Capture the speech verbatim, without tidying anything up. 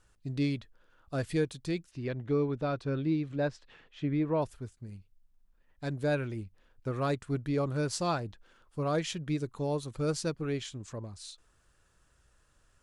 Indeed, I fear to take thee and go without her leave, lest she be wroth with me. And verily, the right would be on her side, for I should be the cause of her separation from us.